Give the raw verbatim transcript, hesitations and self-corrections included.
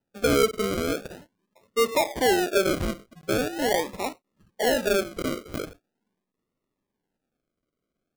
The factory is being later over